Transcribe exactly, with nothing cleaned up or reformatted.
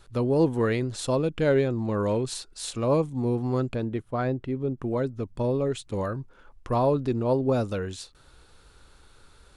The wolverine, solitary and morose, slow of movement and defiant even towards the polar storm, prowled in all weathers.